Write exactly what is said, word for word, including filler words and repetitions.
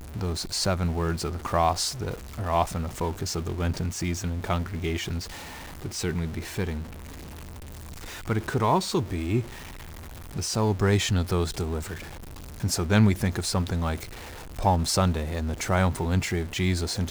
those seven words of the cross that are often a focus of the Lenten season in congregations would certainly be fitting. But it could also be the celebration of those delivered. And so then we think of something like Palm Sunday and the triumphal entry of Jesus into